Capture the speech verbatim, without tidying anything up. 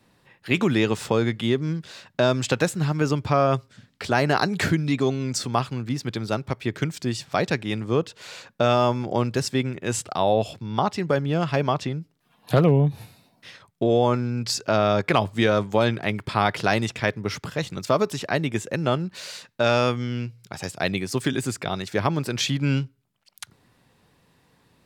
reguläre Folge geben. Ähm, stattdessen haben wir so ein paar kleine Ankündigungen zu machen, wie es mit dem Sandpapier künftig weitergehen wird. Ähm, und deswegen ist auch Martin bei mir. Hi Martin. Hallo. Und äh, genau, wir wollen ein paar Kleinigkeiten besprechen. Und zwar wird sich einiges ändern. Ähm, was heißt einiges? So viel ist es gar nicht. Wir haben uns entschieden,